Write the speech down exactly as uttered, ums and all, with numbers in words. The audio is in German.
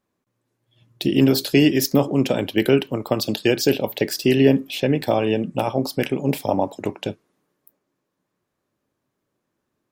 Die Industrie ist noch unterentwickelt und konzentriert sich auf Textilien, Chemikalien, Nahrungsmittel und Pharmaprodukte.